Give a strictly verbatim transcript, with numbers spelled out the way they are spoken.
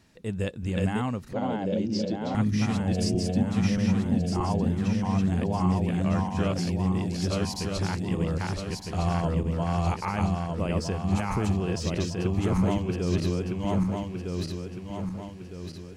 The, the amount of comments to knowledge on that committee are just, just spectacular. Um, uh, I'm, like I said, not privileged to be among those.